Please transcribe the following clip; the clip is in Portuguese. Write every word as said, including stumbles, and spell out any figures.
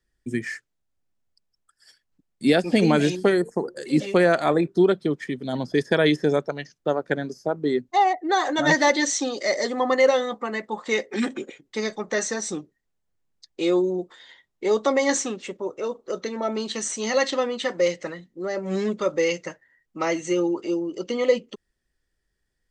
Vixe. E assim, mas isso foi, foi- isso foi a, a leitura que eu tive, né? Não sei se era isso exatamente que tu estava querendo saber. É, na, na Mas, verdade, assim, é, é de uma maneira ampla, né? Porque o que que acontece é assim, eu, eu também, assim, tipo, eu, eu tenho uma mente, assim, relativamente aberta, né? Não é muito aberta, mas eu, eu, eu tenho leitura